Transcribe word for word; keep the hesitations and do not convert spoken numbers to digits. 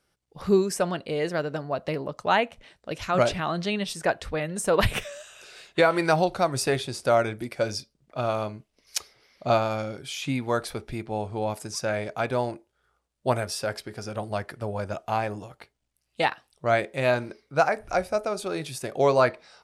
who someone is rather than what they look like. Like how right. challenging, and she's got twins. So like, yeah, I mean, the whole conversation started because um, uh, she works with people who often say, I don't want to have sex because I don't like the way that I look. Yeah. Right. And that, I, I thought that was really interesting. Or like,